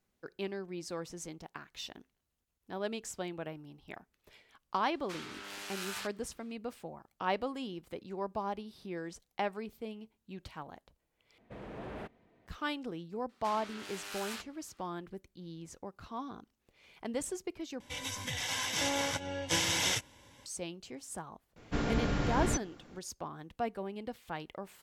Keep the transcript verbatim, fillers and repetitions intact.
your inner resources into action. Now, let me explain what I mean here. I believe, and you've heard this from me before, I believe that your body hears everything you tell it. Kindly, your body is going to respond with ease or calm. And this is because you're saying to yourself, and it doesn't respond by going into fight or